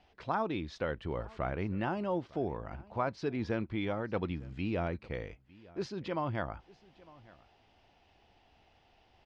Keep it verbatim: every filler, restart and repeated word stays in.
Cloudy start to our Friday, nine oh four on Quad Cities N P R W V I K. This is Jim O'Hara.